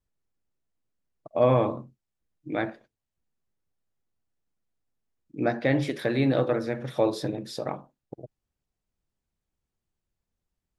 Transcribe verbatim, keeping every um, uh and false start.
اه. ما ما كانش تخليني اقدر اذاكر خالص هناك الصراحه.